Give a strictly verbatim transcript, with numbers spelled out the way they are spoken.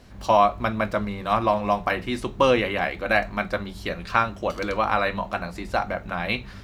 พอมันมันจะมีเนาะลองลองไปที่ซูเปอร์ใหญ่ๆก็ได้มันจะมีเขียนข้างขวดไว้เลยว่าอะไรเหมาะกับหนังศีรษะแบบไหน